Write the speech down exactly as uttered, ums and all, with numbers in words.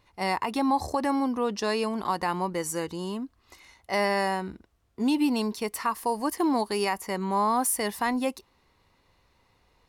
اگه ما خودمون رو جای اون آدما بذاریم میبینیم که تفاوت موقعیت ما صرفاً یک